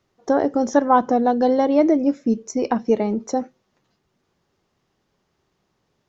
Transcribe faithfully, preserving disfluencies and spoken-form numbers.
È conservato alla Galleria degli Uffizi a Firenze.